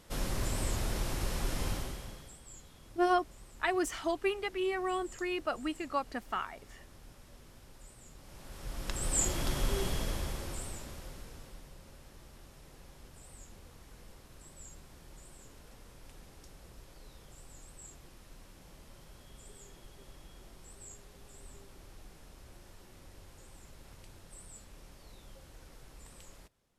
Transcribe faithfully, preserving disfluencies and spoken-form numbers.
Well, I was hoping to be around three, but we could go up to five.